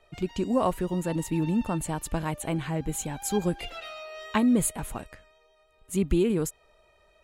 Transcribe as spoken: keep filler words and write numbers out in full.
liegt die Uraufführung seines Violinkonzerts bereits ein halbes Jahr zurück. Ein Misserfolg. Sibelius,